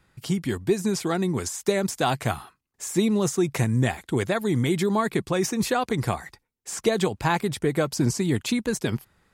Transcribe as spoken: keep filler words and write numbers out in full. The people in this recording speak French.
Keep your business running with Stamps dot com. Seamlessly connect with every major marketplace and shopping cart. Schedule package pickups and see your cheapest and